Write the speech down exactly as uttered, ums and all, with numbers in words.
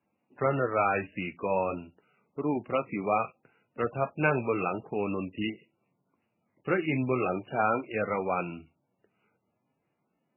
พระนารายณ์สี่กรรูปพระศิวะประทับนั่งบนหลังโคนนทิพระอินทร์บนหลังช้างเอราวัณ